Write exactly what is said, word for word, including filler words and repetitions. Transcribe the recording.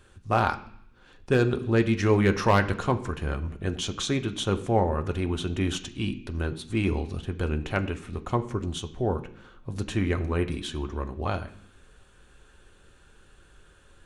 That. Then Lady Julia tried to comfort him, and succeeded so far that he was induced to eat the minced veal that had been intended for the comfort and support of the two young ladies who had run away.